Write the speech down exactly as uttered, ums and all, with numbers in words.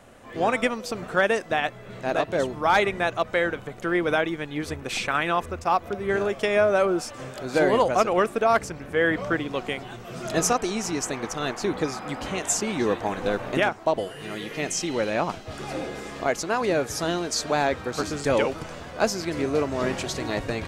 Want to give him some credit that, that, that up air. riding that up air to victory without even using the shine off the top for the early K O. That was, was a little impressive. unorthodox and very pretty looking. And it's not the easiest thing to time, too, because you can't see your opponent. They're in yeah. the bubble. You know, you can't see where they are. All right, so now we have Silent Swag versus, versus Dope. Dope. This is going to be a little more interesting, I think.